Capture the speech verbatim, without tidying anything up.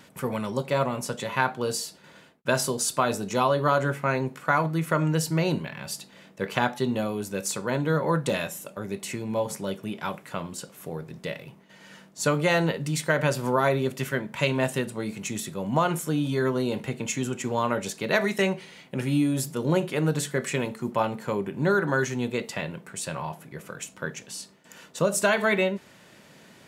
For when a lookout on such a hapless vessel spies the Jolly Roger flying proudly from this mainmast, their captain knows that surrender or death are the two most likely outcomes for the day. So again, Describe has a variety of different pay methods where you can choose to go monthly, yearly, and pick and choose what you want, or just get everything. And if you use the link in the description and coupon code NERDIMMERSION, you'll get ten percent off your first purchase. So let's dive right in.